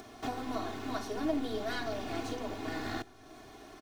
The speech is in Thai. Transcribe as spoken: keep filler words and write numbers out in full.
หมอหมอคิดว่ามันดีมากเลยนะที่หนูมา